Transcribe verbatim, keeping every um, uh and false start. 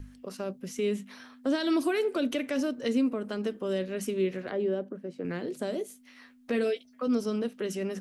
O sea, pues sí es... O sea, a lo mejor en cualquier caso es importante poder recibir ayuda profesional, ¿sabes? Pero ya cuando son depresiones